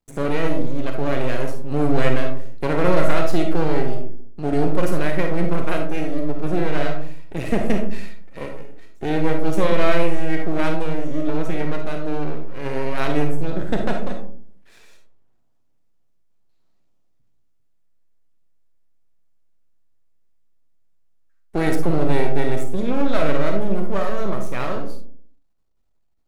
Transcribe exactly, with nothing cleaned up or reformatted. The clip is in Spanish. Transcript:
historia y la jugabilidad es muy buena. Yo recuerdo que estaba chico y murió un personaje muy importante y me puse a llorar. Y me puse a llorar y, jugando y luego seguí matando eh, aliens, ¿no? Pues como de, del estilo, la verdad no he jugado demasiados.